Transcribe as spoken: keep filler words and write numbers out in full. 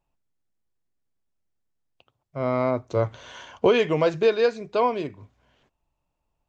Ah, tá. Ô, Igor, mas beleza então, amigo.